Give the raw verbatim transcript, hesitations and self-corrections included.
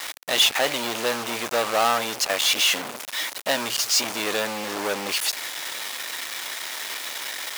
acḥal yellan d igḍaḍ-a yettɛeccicen, amek ttidiren d wamek